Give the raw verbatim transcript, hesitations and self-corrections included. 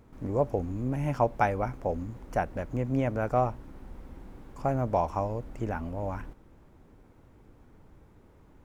หรือว่าผมไม่ให้เขาไปวะผมจัดแบบเงียบๆแล้วก็ค่อยมาบอกเขาทีหลังว่าวะ